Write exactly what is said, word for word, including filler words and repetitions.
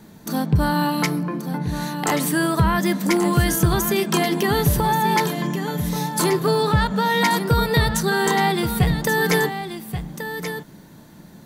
Pas. Elle fera des prouesses aussi quelquefois. Tu ne pourras pas la connaître, elle est faite de